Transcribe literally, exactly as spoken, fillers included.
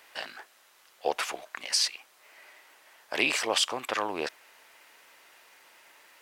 Odfúkne si. Rýchlo skontroluje